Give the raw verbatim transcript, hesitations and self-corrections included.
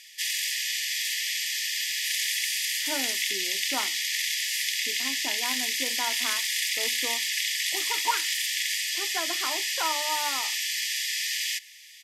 特别壮，其他小鸭们见到它都说呱呱呱，它长得好丑哦。